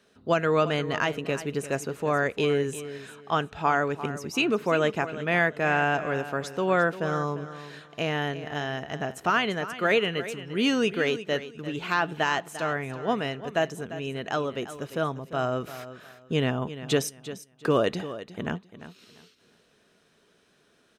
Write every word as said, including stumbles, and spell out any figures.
Wonder Woman, I think, as we discussed before, is on par with things we've seen before, like Captain America or the first Thor film. And uh, and that's fine, and that's great, and it's really great that we have that starring a woman, but that doesn't mean it elevates the film above, you know, just just good, you know.